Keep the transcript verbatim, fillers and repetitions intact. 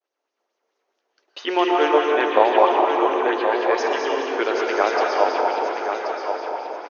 Timon will noch in den Baumarkt und irgendwelche Befestigungen für das Regal zu kaufen.